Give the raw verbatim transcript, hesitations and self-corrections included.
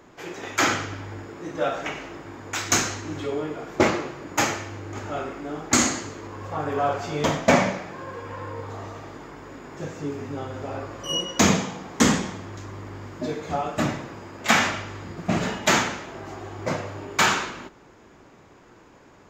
للداخل من جوا للداخل. هذه هنا، هذه رابطين ترتيب هنا بعد جكات.